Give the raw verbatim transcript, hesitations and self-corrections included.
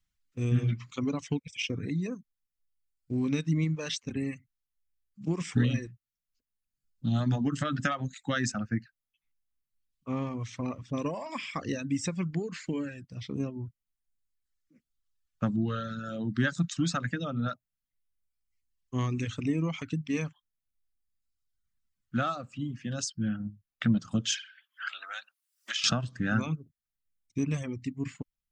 آه، إمم. كان بيلعب في حوجة في الشرقية. ونادي مين بقى اشتراه؟ بور مين؟ فؤاد. آه، ما بول فعلا بتلعب هوكي كويس على فكرة. اه ف... فراح يعني بيسافر بور فؤاد عشان يلعب. طب و... وبياخد فلوس على كده ولا لا؟ اه اللي يخليه يروح اكيد بياخد. لا، في في ناس ب- ممكن ما تاخدش، خلي بالك، مش شرط يعني. لا، ايه اللي هيوديه بور فؤاد؟